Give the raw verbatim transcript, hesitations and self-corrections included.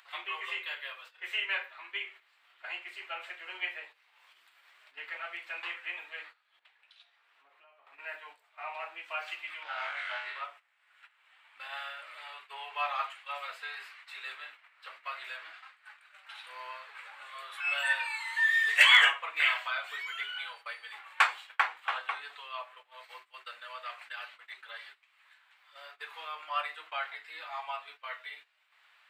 हम भी किसी क्या क्या बस किसी में हम भी कहीं किसी दल से जुड़े हुए थे, लेकिन अभी चंद एक दिन हुए मतलब हमने जो आम आदमी पार्टी की जो मैं दो बार आ चुका वैसे इस जिले में, चंपा जिले में, तो उसमें लेकिन यहाँ पर नहीं आ पाया, कोई मीटिंग नहीं हो पाई मेरी आज हुई है। तो आप लोगों का बहुत बहुत धन्यवाद, आपने आज मीटिंग कराई है। देखो हमारी जो पार्टी थी आम आदमी पार्टी,